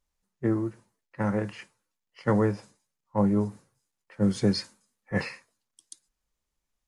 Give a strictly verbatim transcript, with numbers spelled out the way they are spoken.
Uwd, garej, llywydd, hoyw, trowsus, hyll.